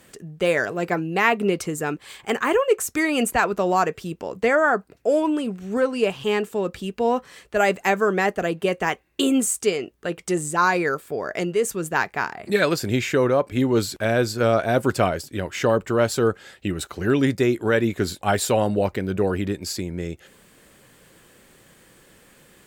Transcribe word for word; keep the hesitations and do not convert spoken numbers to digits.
there, like a magnetism. And I don't experience that with a lot of people. There are only really a handful of people that I've ever met that I get that instant like desire for, and this was that guy. Yeah, listen, he showed up. He was as uh, advertised, you know, sharp dresser. He was clearly date ready because I saw him walk in the door. He didn't see me.